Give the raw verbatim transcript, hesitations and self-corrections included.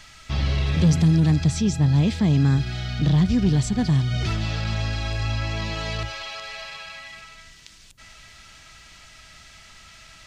Des del noranta-sis de la F M, Ràdio Vilassar de Dalt.